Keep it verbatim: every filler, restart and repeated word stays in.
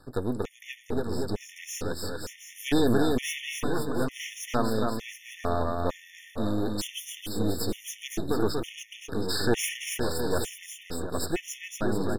Это выбор. Время.